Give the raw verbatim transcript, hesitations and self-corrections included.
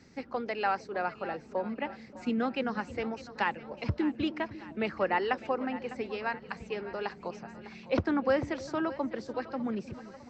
esconder la basura bajo la alfombra, sino que nos hacemos cargo. Esto implica mejorar la forma en que se llevan haciendo las cosas. Esto no puede ser solo con presupuestos municipales.